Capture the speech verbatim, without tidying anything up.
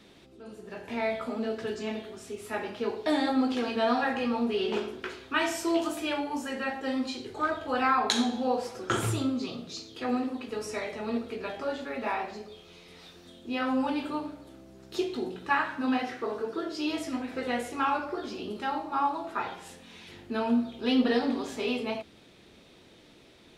Vamos hidratar com o Neutrogena, que vocês sabem que eu amo, que eu ainda não larguei mão dele. Mas Su, você usa hidratante corporal no rosto? Sim, gente, que é o único que deu certo, é o único que hidratou de verdade. E é o único que tudo, tá? Meu médico falou que eu podia, se não me fizesse mal eu podia, então mal não faz. Não, lembrando vocês, né?